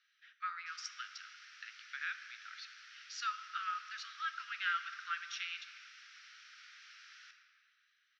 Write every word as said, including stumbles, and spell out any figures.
Ariel Salento. Thank you for having me, Darcy. So, um, there's a lot going on with climate change.